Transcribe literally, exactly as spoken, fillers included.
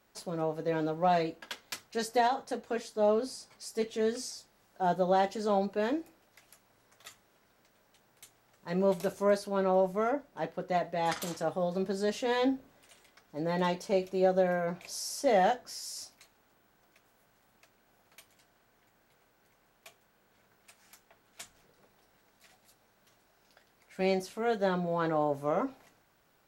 one over there on the right, just out to push those stitches, uh, the latches open. I move the first one over, I put that back into holding position, and then I take the other six, transfer them one over,